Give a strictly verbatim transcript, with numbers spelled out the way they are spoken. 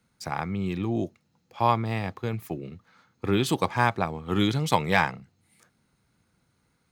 สามีลูกพ่อแม่เพื่อนฝูงหรือสุขภาพเราหรือทั้งสองอย่าง